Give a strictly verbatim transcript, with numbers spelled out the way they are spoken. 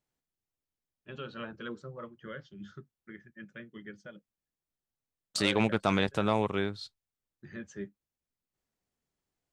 Entonces a la gente le gusta jugar mucho a eso, ¿no? Porque se entra en cualquier sala. A Sí, ver, como que también casualidad. están aburridos. Sí.